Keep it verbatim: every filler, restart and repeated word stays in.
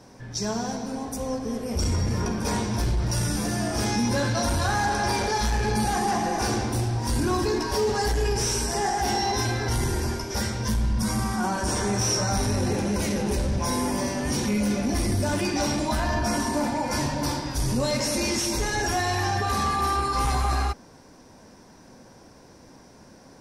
Ya no podré perdonarte lo que tú me diste. Has de saber que un cariño muerto no existe.